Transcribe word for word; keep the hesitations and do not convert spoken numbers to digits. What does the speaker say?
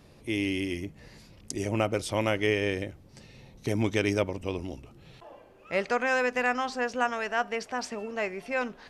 y, y es una persona que, que es muy querida por todo el mundo. El torneo de veteranos es la novedad de esta segunda edición.